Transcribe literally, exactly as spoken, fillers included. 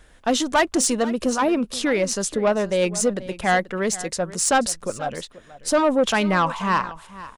I should like to see them because I am curious as to whether they exhibit the characteristics of the subsequent letters, some of which I now have.